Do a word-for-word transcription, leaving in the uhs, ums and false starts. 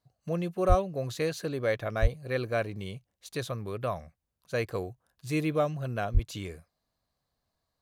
मणिपुराव गंसे सोलिबाय थानाय रेलगारिनि स्टेशनबो दं, जायखौ जिरीबाम होनना मिथियो।